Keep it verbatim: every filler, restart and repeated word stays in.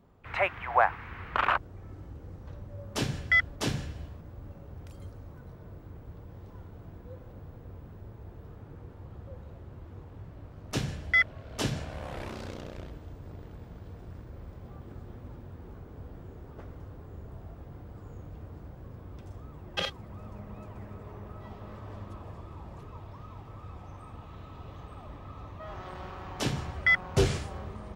take you out.